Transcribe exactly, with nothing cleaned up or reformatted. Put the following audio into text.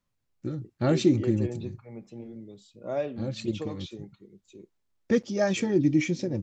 Değil mi? Her Ye- şeyin Yeterince kıymetini. kıymetini bilmiyorsun. Her Her şeyin birçok kıymetini. şeyin kıymeti yok. Peki yani şöyle bir düşünsene.